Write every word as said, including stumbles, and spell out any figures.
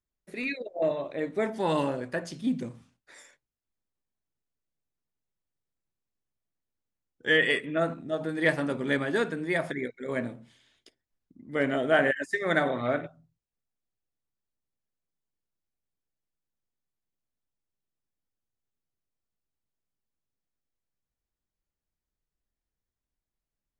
Frío, el cuerpo está chiquito. Eh, eh, no, no tendrías tanto problema. Yo tendría frío, pero bueno. Bueno, dale, haceme una voz, a ver.